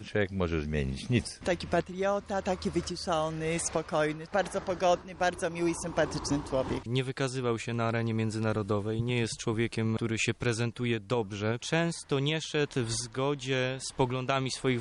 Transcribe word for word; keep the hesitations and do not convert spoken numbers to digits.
Człowiek może zmienić nic. Taki patriota, taki wyciszony, spokojny, bardzo pogodny, bardzo miły i sympatyczny człowiek. Nie wykazywał się na arenie międzynarodowej, nie jest człowiekiem, który się prezentuje dobrze. Często nie szedł w zgodzie z poglądami swoich